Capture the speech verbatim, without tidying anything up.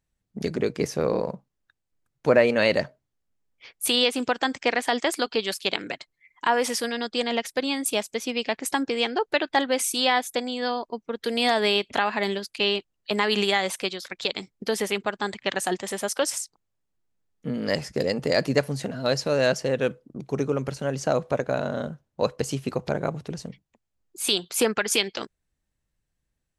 Yo creo que eso por ahí no era. Sí, es importante que resaltes lo que ellos quieren ver. A veces uno no tiene la experiencia específica que están pidiendo, pero tal vez sí has tenido oportunidad de trabajar en los que, en habilidades que ellos requieren. Entonces es importante que resaltes esas cosas. Mm, excelente. ¿A ti te ha funcionado eso de hacer currículum personalizados para cada, o específicos para cada postulación? Sí, cien por ciento.